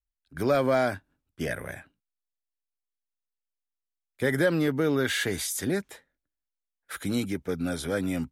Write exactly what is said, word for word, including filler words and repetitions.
Глава первая. Когда мне было шесть лет, в книге под названием